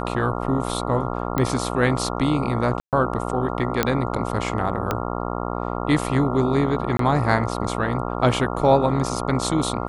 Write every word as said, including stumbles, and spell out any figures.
clear proofs of Missus Vrain's being in that yard before we can get any confession out of her. If you will leave it in my hands, Miss Vrain, I shall call on Missus Bensusan.